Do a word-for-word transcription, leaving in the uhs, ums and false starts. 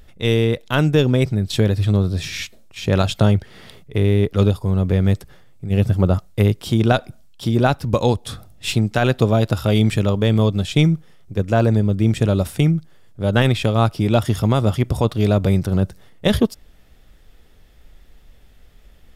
under maintenance שואלת, יש לנו שאלה שתיים, לא יודע איך קוראים לה באמת, היא נראית נחמדה. קהילת באות שינתה לטובה את החיים של הרבה מאוד נשים, גדלה לממדים של אלפים, ועדיין נשארה הקהילה הכי חמה והכי פחות רעילה באינטרנט. איך יוצא?